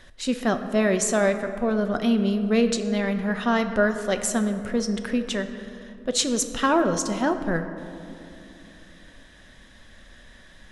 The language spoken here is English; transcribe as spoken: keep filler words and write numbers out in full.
She felt very sorry for poor little Amy, raging there in her high berth like some imprisoned creature, but she was powerless to help her.